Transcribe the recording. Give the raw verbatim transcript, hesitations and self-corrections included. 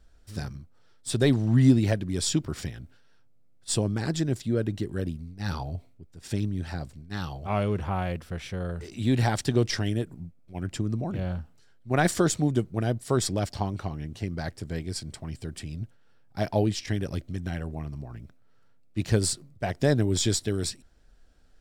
them. So they really had to be a super fan. So imagine if you had to get ready now with the fame you have now. Oh, I would hide for sure. You'd have to go train at one or two in the morning. Yeah. When I first moved to, when I first left Hong Kong and came back to Vegas in twenty thirteen, I always trained at like midnight or one in the morning, because back then it was just, there was,